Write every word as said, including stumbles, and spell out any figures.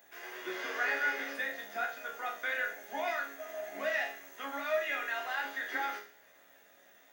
The Saran Wrap extension touching the front fender. Rourke with the rodeo. Now last year, Travis